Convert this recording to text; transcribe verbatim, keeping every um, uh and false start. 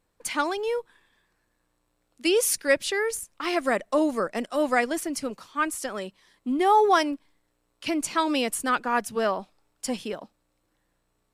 telling you, these scriptures I have read over and over. I listen to them constantly. No one can tell me it's not God's will to heal.